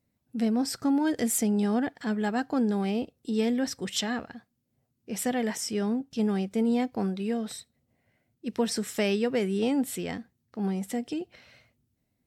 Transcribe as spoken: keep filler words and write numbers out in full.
Vemos cómo el Señor hablaba con Noé y él lo escuchaba. Esa relación que Noé tenía con Dios. Y por su fe y obediencia, como dice aquí,